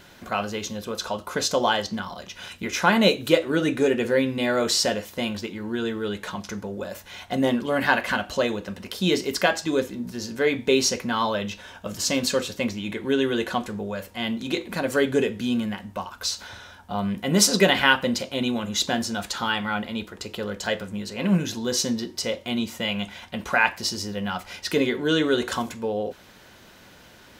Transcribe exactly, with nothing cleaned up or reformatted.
Improvisation is what's called crystallized knowledge. You're trying to get really good at a very narrow set of things that you're really, really comfortable with, and then learn how to kind of play with them. But the key is it's got to do with this very basic knowledge of the same sorts of things that you get really, really comfortable with, and you get kind of very good at being in that box. Um, and this is going to happen to anyone who spends enough time around any particular type of music. Anyone who's listened to anything and practices it enough is going to get really, really comfortable